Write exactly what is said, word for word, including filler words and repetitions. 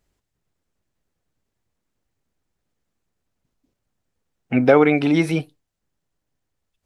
الدوري الانجليزي.